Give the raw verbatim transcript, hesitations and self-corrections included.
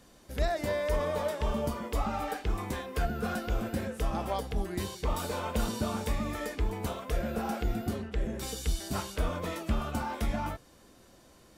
Avoir pourri.